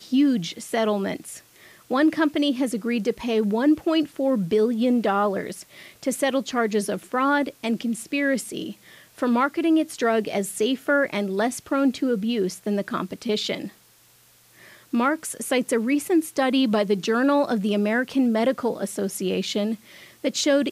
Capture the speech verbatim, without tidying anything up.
huge settlements. One company has agreed to pay one point four billion dollars to settle charges of fraud and conspiracy for marketing its drug as safer and less prone to abuse than the competition. Marks cites a recent study by the Journal of the American Medical Association that showed